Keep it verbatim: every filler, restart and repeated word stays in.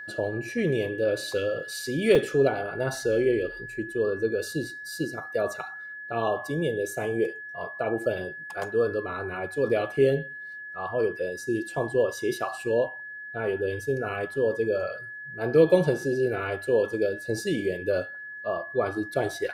从去年的十一月出来嘛，那十二月有人去做了这个 市, 市场调查，到今年的三月、哦、大部分蛮多人都把它拿来做聊天，然后有的人是创作写小说，那有的人是拿来做这个，蛮多工程师是拿来做这个程式语言的呃，不管是撰写